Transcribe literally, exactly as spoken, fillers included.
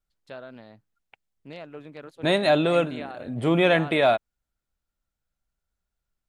चरण है। नहीं, अल्लू अर्जुन कह रहा हूँ, सॉरी, नहीं नहीं, अल्लू N T R. Arjun junior N T R. N T R.